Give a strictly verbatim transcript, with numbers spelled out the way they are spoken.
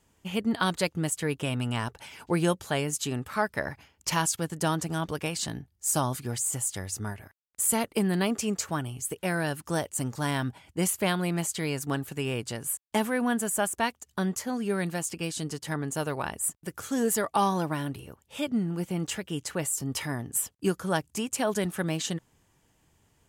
Hidden Object Mystery Gaming app, where you'll play as June Parker, tasked with a daunting obligation: solve your sister's murder. Set in the nineteen twenties, the era of glitz and glam, this family mystery is one for the ages. Everyone's a suspect until your investigation determines otherwise. The clues are all around you, hidden within tricky twists and turns. You'll collect detailed information.